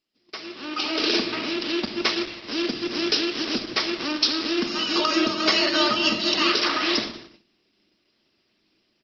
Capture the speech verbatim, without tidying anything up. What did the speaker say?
Con lo